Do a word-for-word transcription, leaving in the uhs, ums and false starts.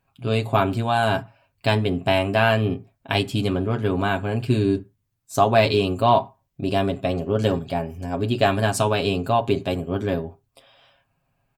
ด้วยความที่ว่าการเปลี่ยนแปลงด้าน ไอ ที เนี่ยมันรวดเร็วมากเพราะนั้นคือซอฟต์แวร์เองก็มีการเปลี่ยนแปลงอย่างรวดเร็วเหมือนกันนะครับวิธีการพัฒนาซอฟต์แวร์เองก็เปลี่ยนแปลงอย่างรวดเร็ว